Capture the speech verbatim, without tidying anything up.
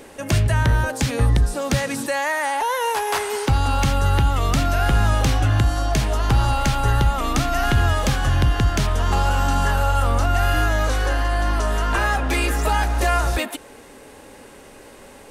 Without you, so baby stay.